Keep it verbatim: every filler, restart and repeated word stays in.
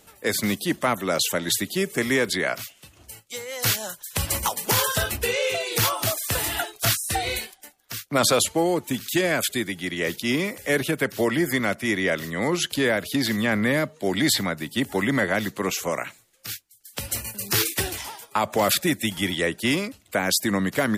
εθνική παύλα ασφαλιστική τελεία τζι άρ. Να σας πω ότι και αυτή την Κυριακή έρχεται πολύ δυνατή Real News και αρχίζει μια νέα πολύ σημαντική, πολύ μεγάλη προσφορά. Από αυτή την Κυριακή τα αστυνομικά